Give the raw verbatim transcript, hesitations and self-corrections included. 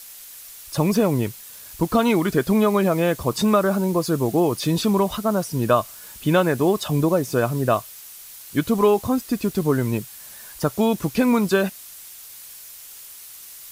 정세영님, 북한이 우리 대통령을 향해 거친 말을 하는 것을 보고 진심으로 화가 났습니다. 비난에도 정도가 있어야 합니다. 유튜브로 컨스티튜트 볼륨님, 자꾸 북핵 문제